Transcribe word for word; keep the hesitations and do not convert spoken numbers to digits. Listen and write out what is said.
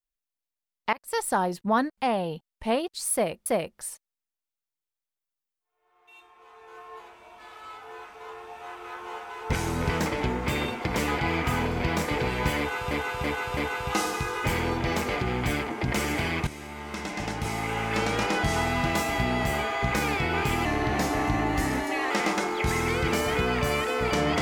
Exercise one A, page six.